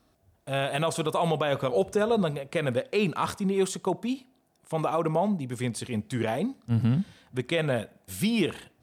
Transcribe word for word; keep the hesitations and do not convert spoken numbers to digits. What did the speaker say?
Uh, en als we dat allemaal bij elkaar optellen, dan kennen we één achttiende-eeuwse kopie van de oude man. Die bevindt zich in Turijn. Mm-hmm. We kennen vier